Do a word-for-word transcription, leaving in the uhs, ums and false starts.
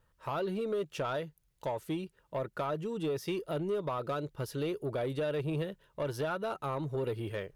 हाल ही में चाय, कॉफ़ी और काजू जैसी अन्य बागान फसलें उगाई जा रही हैं और ज़्यादा आम हो रही हैं।